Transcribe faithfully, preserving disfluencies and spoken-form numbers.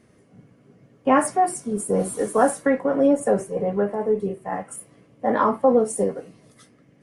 Gastroschisis is less frequently associated with other defects than omphalocele.